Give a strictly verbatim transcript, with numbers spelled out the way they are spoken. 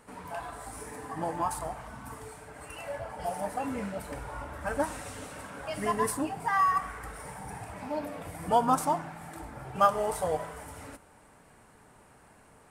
Momoso? Momoso, mimoso. Ano ba? Miniso? Momoso? Mamoso.